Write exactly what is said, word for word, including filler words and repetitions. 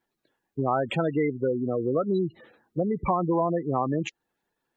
You know, I kind of gave the, you know, well, let me let me ponder on it. You know, I'm interested.